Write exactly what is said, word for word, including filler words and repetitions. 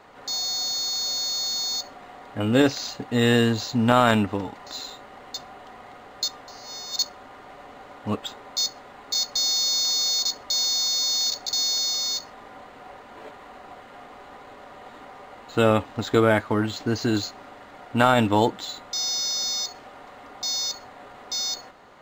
And this is nine volts. Whoops. So let's go backwards. This is nine volts.